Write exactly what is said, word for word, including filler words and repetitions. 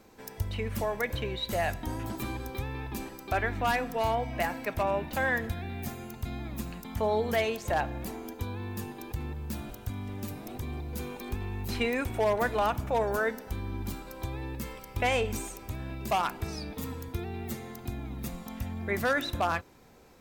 two forward two-step, butterfly wall basketball turn, full lace-up, two forward lock forward, face, box, reverse box,